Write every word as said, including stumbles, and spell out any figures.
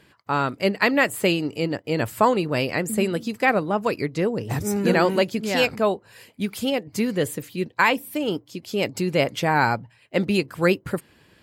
Um, and I'm not saying in in a phony way. I'm saying like you've got to love what you're doing. Absolutely. You know, like you can't yeah. go, you can't do this if you. I think you can't do that job and be a great professional